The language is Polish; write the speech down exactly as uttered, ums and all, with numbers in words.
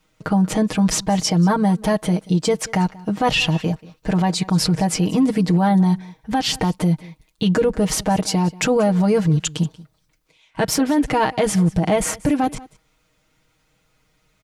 Centrum Wsparcia Mamy, Taty i Dziecka w Warszawie. Prowadzi konsultacje indywidualne, warsztaty i grupy wsparcia Czułe Wojowniczki. Absolwentka S W P S prywatnie.